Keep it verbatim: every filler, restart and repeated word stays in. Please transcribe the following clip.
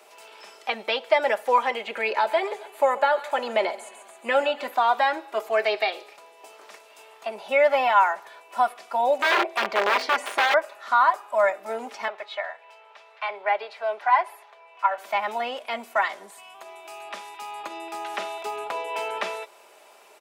and bake them in a four hundred degree oven for about twenty minutes. No need to thaw them before they bake. And here they are, puffed golden and delicious, served hot or at room temperature. And ready to impress our family and friends.